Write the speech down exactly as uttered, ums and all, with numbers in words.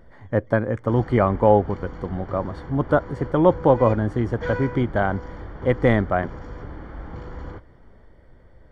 että, että lukija on koukutettu mukamas. Mutta sitten loppua kohden siis, että hypitään eteenpäin.